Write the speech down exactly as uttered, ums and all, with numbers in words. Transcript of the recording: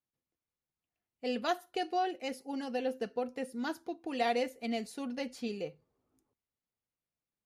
El básquetbol es uno de los deportes más populares en el sur de Chile.